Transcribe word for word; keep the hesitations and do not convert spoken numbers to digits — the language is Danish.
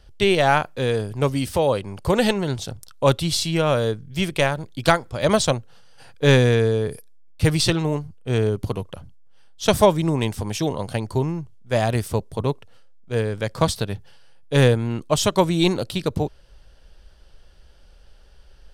det er, øh, når vi får en kundehenvendelse, og de siger, øh, vi vil gerne i gang på Amazon, øh, kan vi sælge nogle øh, produkter? Så får vi nogle information omkring kunden. Hvad er det for produkt? Øh, hvad koster det? Øh, og så går vi ind og kigger på,